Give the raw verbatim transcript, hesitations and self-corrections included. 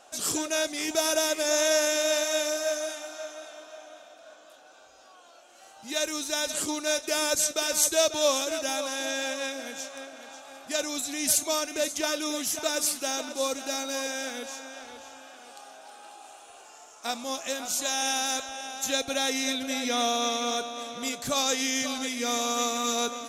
خونه میبرمه یه روز از خونه دست بسته بردنش یه روز ریسمان به گلوش بستن بردنش اما امشب جبرائیل میاد میکائیل میاد